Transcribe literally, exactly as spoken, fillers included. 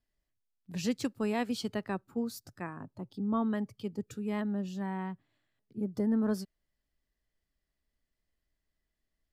w życiu pojawi się taka pustka, taki moment, kiedy czujemy, że jedynym rozwiązaniem